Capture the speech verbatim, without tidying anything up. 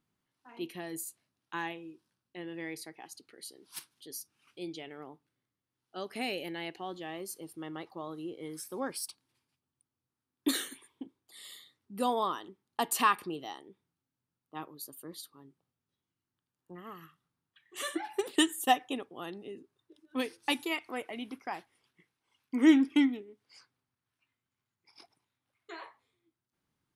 Hi. Because I am a very sarcastic person, just in general. Okay, and I apologize if my mic quality is the worst. Go on. Attack me then. That was the first one. Ah. The second one is... Wait, I can't... Wait, I need to cry.